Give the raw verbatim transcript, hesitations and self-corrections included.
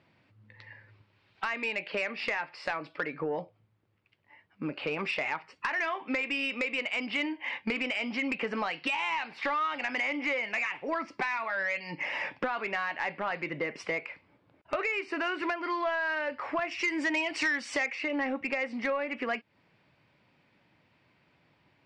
I mean, a camshaft sounds pretty cool. A camshaft. I don't know. Maybe, maybe an engine. Maybe an engine because I'm like, yeah, I'm strong and I'm an engine. I got horsepower and probably not. I'd probably be the dipstick. Okay, so those are my little uh, questions and answers section. I hope you guys enjoyed. If you like.